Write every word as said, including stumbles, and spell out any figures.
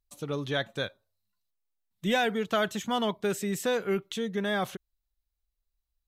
bastırılacaktı. Diğer bir tartışma noktası ise ırkçı Güney Afrika